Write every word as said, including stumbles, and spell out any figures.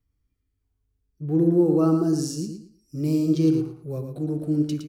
bbululu ow'amazzi n'enjeru waggulu ku ntikko.